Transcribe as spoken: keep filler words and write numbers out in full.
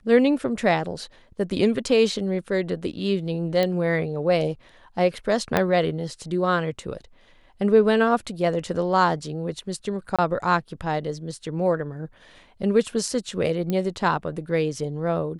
Learning from Traddles that the invitation referred to the evening then wearing away, I expressed my readiness to do honor to it, and we went off together to the lodging which Mister Micawber occupied as Mister Mortimer, and which was situated near the top of the Gray's Inn Road.